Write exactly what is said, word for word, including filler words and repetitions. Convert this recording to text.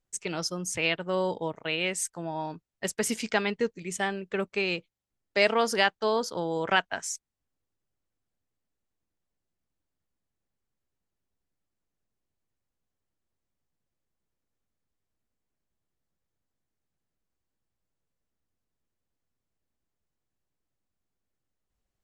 que no son cerdo o res, como específicamente utilizan, creo que perros, gatos o ratas.